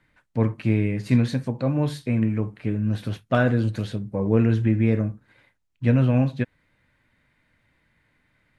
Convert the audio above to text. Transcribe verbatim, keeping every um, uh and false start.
porque si nos enfocamos en lo que nuestros padres, nuestros abuelos vivieron, ya nos vamos,